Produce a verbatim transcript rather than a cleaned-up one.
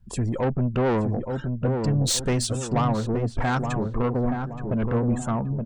Through the open door, the open door, a dim space of flowers, a little path to a pergola, an adobe fountain.